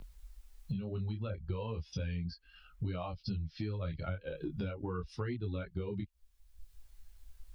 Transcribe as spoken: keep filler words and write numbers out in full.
You know, when we let go of things, we often feel like I, uh, that we're afraid to let go because